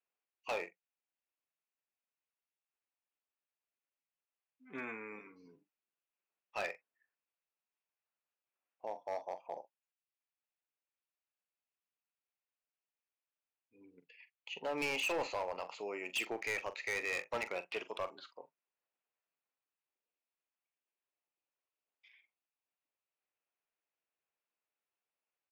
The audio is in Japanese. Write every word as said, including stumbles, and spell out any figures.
はい。うーん。はい。はははは。うん、ちなみに、翔さんはなんかそういう自己啓発系で何かやってることあるんですか？